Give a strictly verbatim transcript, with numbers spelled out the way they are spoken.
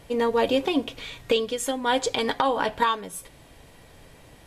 You know what you think. Thank you so much, and oh, I promise,